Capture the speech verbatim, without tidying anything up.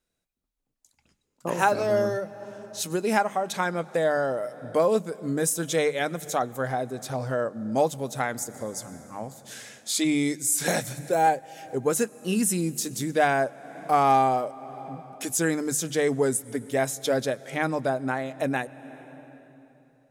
Oh, Heather God. She really had a hard time up there. Both Mister J and the photographer had to tell her multiple times to close her mouth. She said that it wasn't easy to do that, uh, considering that Mister J was the guest judge at panel that night, and that